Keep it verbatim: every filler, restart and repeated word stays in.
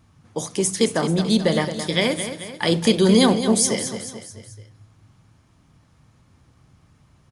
orchestré par Mili Balakirev, a été donné en concert.